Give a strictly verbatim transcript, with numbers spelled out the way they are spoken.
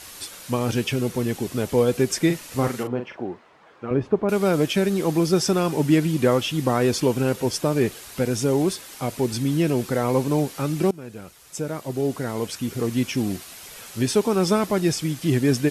Má řečeno poněkud nepoeticky tvar domečku. Na listopadové večerní obloze se nám objeví další bájeslovné postavy, Perzeus a pod zmíněnou královnou Andromeda, dcera obou královských rodičů. Vysoko na západě svítí hvězdy